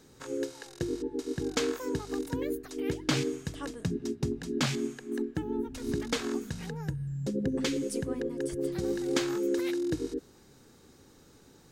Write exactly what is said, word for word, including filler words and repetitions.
多分あ、地声になっちゃった。